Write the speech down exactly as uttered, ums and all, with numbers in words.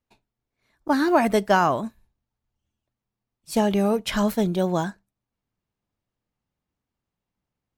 哇哇的高。小刘嘲讽着我。